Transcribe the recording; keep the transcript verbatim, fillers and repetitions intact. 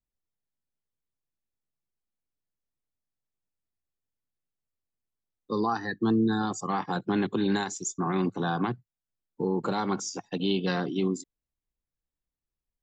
والله أتمنى صراحة، أتمنى كل الناس يسمعون كلامك، وكلامك حقيقة يوزن